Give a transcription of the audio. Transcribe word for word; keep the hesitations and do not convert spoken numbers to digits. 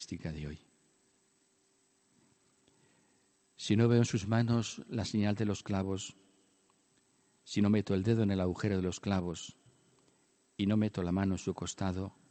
de hoy. Si no veo en sus manos la señal de los clavos, si no meto el dedo en el agujero de los clavos y no meto la mano en su costado,